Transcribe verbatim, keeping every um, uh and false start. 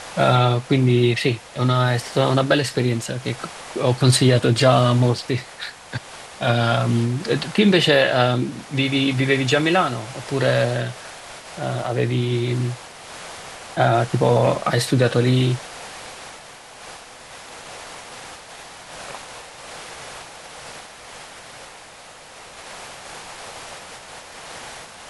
Eh, quindi sì, è una, è stata una bella esperienza che c- ho consigliato già a molti. Ehm, e tu invece ehm, vivi- vivevi già a Milano oppure eh, avevi eh, tipo hai studiato lì?